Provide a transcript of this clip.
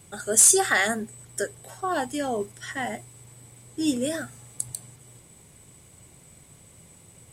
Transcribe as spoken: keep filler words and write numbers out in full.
和西海岸的跨调派力量。